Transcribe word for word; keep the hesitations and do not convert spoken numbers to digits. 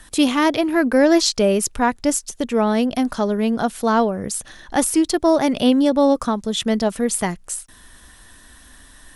She had in her girlish days practiced the drawing and coloring of flowers, a suitable and amiable accomplishment of her sex.